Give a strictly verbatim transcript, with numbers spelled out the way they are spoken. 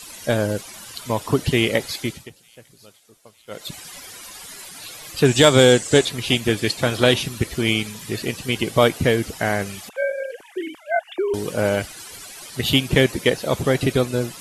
uh, more quickly execute a different set of logical constructs. So the Java virtual machine does this translation between this intermediate bytecode and uh, machine code that gets operated on the